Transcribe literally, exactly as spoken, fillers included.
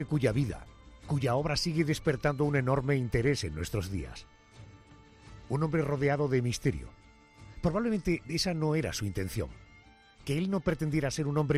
cuya vida, cuya obra sigue despertando un enorme interés en nuestros días. Un hombre rodeado de misterio. Probablemente esa no era su intención, que él no pretendiera ser un hombre